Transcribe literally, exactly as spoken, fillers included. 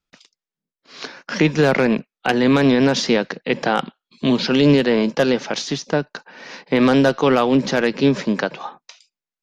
Hitlerren Alemania naziak eta Mussoliniren Italia faxistak emandako laguntzarekin finkatua.